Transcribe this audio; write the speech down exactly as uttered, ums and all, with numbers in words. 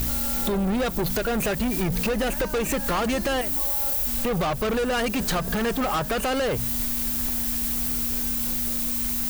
तुम्ही या पुस्तकांसाठी इतके जास्त पैसे का घेताय? ते वापरलेलं आहे की छापखान्यातून आताच आलंय?